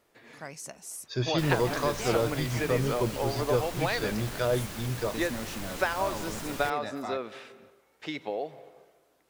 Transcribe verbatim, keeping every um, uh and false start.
crisis. Ce film retrace la vie du fameux compositeur russe Mikhail Glinka. Thousands and thousands of people